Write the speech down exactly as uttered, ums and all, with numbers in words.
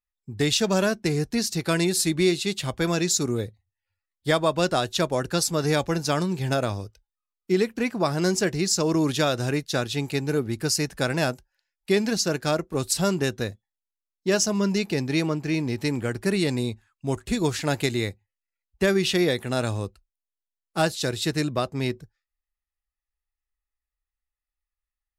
देशभरात तेहतीस ठिकाणी सीबीआयची छापेमारी सुरू आहे. याबाबत आजच्या पॉडकास्टमध्ये आपण जाणून घेणार आहोत. इलेक्ट्रिक वाहनांसाठी सौर ऊर्जा आधारित चार्जिंग केंद्र विकसित करण्यात केंद्र सरकार प्रोत्साहन देत आहे. यासंबंधी केंद्रीय मंत्री नितीन गडकरी यांनी मोठी घोषणा केली आहे. त्याविषयी ऐकणार आहोत. आज चर्चेतील बातमीत